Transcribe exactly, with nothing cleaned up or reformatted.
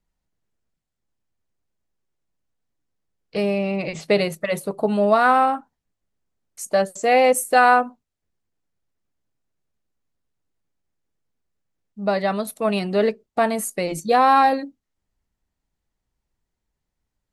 Eh, espere, espere, ¿esto cómo va? Esta es esta. Vayamos poniendo el pan especial.